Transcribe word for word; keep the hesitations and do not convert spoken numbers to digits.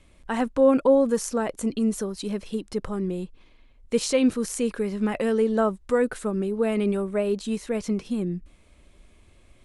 I have borne all the slights and insults you have heaped upon me. The shameful secret of my early love broke from me when, in your rage, you threatened him.